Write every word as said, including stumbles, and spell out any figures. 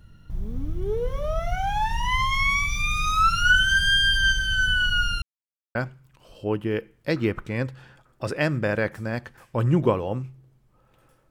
Hogy egyébként az embereknek a nyugalom